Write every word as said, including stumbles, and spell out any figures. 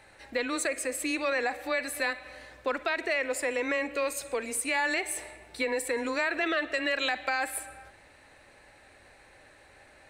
del uso excesivo de la fuerza por parte de los elementos policiales, quienes en lugar de mantener la paz